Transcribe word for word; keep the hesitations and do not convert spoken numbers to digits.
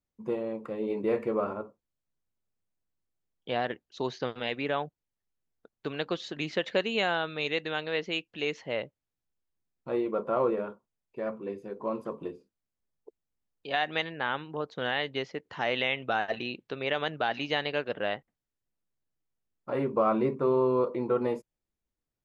दे कहीं इंडिया के बाहर। यार सोच तो मैं भी रहा हूँ। तुमने कुछ रिसर्च करी या मेरे दिमाग में वैसे एक प्लेस है? भाई बताओ यार, क्या प्लेस है, कौन सा प्लेस? यार मैंने नाम बहुत सुना है, जैसे थाईलैंड, बाली, तो मेरा मन बाली जाने का कर रहा है। भाई बाली तो इंडोनेशिया